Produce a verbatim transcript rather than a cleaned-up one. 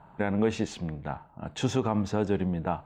라는 것이 있습니다. 추수감사절입니다.